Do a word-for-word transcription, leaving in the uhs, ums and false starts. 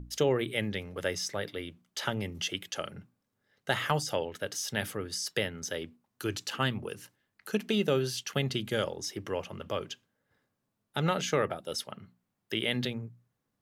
story ending with a slightly tongue-in-cheek tone. The household that Snaefru spends a good time with could be those twenty girls he brought on the boat. I'm not sure about this one. The ending